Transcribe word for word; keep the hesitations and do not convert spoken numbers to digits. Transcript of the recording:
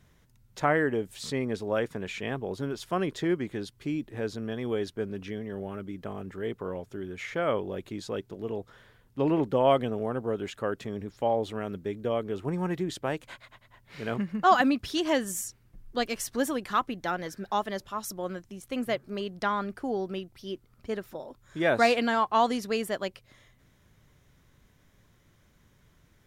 tired of seeing his life in a shambles. And it's funny, too, because Pete has in many ways been the junior wannabe Don Draper all through the show. Like, he's like the little the little dog in the Warner Brothers cartoon who falls around the big dog and goes, what do you want to do, Spike? You know? Oh, I mean, Pete has, like, explicitly copied Don as often as possible, and that these things that made Don cool made Pete pitiful. Yes. Right? And all these ways that, like...